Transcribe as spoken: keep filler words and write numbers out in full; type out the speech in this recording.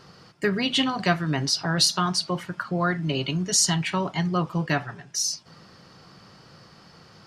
The regional governments are responsible for coordinating the central and local governments.